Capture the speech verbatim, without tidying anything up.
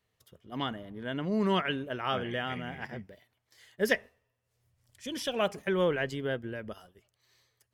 الامانه يعني لانه مو نوع الالعاب اللي انا احبه يعني. زين شنو الشغلات الحلوه والعجيبه باللعبه هذه؟